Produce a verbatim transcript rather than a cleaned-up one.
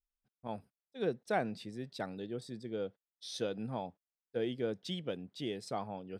哦，这个赞其实讲的就是这个神哈的一个基本介绍哈，有